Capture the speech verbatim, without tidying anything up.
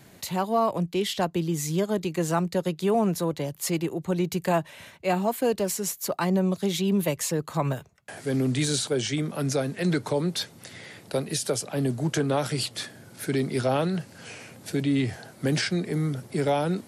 Terror und destabilisiere die gesamte Region, so der C D U-Politiker. Er hoffe, dass es zu einem Regimewechsel komme. Wenn nun dieses Regime an sein Ende kommt, dann ist das eine gute Nachricht für den Iran, für die Menschen im Iran